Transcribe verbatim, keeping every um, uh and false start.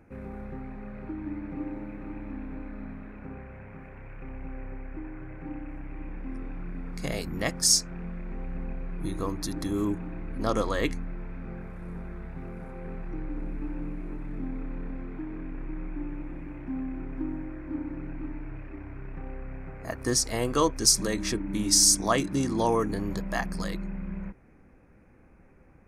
Okay, next we're going to do another leg. At this angle, this leg should be slightly lower than the back leg.